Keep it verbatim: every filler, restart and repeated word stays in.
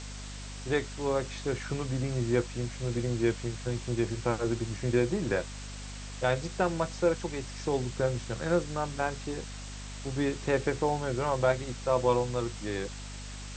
direkt olarak işte şunu birinci yapayım, şunu birinci yapayım, şunu ikinci yapayım tarzı bir düşünce değil de yani cidden maçlara çok etkisi olduklarını düşünüyorum. En azından belki bu bir T F F olmayabilir ama belki iddia baronları diye